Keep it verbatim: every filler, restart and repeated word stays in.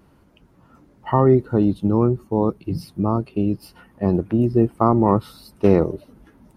Parika is known for its markets and busy farmers' stalls.